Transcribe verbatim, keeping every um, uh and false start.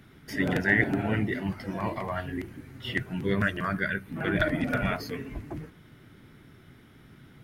gusengera Zari ubundi amutumaho abantu biciye ku mbuga nkoranyambaga ariko umugore abihita amaso.